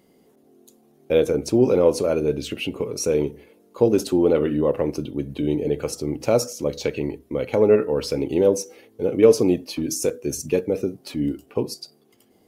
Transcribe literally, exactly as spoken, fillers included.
edit and tool, and I also added a description saying, call this tool whenever you are prompted with doing any custom tasks like checking my calendar or sending emails. And we also need to set this get method to post.